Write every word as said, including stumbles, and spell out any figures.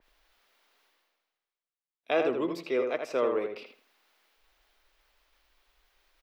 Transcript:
Add a room scale X L rig.